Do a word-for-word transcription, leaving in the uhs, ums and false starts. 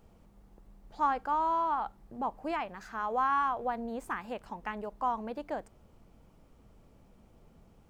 พลอยก็บอกผู้ใหญ่นะคะว่าวันนี้สาเหตุของการยกกองไม่ได้เกิด